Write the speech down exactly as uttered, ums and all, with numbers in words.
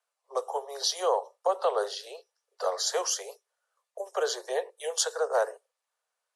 La comissió pot elegir, del seu si, un president i un secretari.